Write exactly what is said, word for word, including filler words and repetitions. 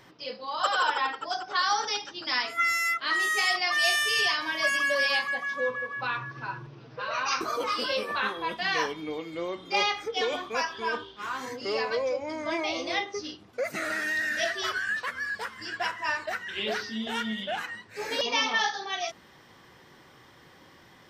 আর কোথাও দেখি নাই, আমি চাইলাম এসি আমারে দিল একটা ছোট পাখা। এই পাখাটা দেখ কেমন পাখা, ওই আবার চব্বিশ ঘন্টা এনার্জি। দেখি কি পাখা? এসি। তুমি দেখাও তোমার